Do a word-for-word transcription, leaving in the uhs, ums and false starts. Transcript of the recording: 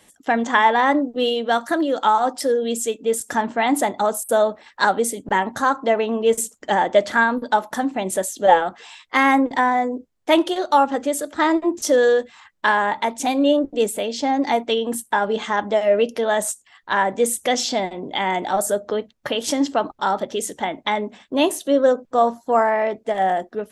from Thailand. We welcome you all to visit this conference and also uh, visit Bangkok during this uh, the time of conference as well. And uh, thank you all participants to uh, attending this session. I think uh, we have the rigorous uh, discussion and also good questions from all participants. And next we will go for the group